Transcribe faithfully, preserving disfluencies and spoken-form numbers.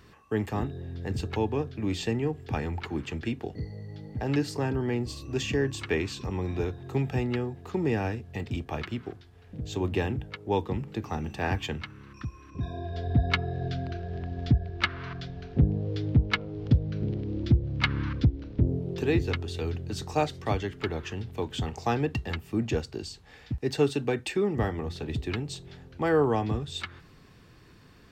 Rincon, and Zapoba, Luiseño, Payam, Cowichan people. And this land remains the shared space among the Cumpeño, Kumeyaay, and Ipai people. So again, welcome to Climate to Action. Today's episode is a class project production focused on climate and food justice. It's hosted by two environmental studies students, Myra Ramos